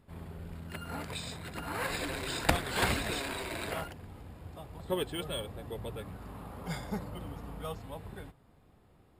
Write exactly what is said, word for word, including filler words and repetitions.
Kāpēc jūs nevarat neko pateikt? Kur mēs tur braucam apakaļ?